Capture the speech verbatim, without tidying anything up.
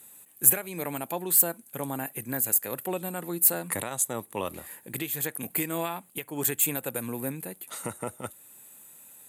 Zdravím Romana Pavluse. Romane, i dnes hezké odpoledne na Dvojce. Krásné odpoledne. Když řeknu kinoa, jakou řečí na tebe mluvím teď?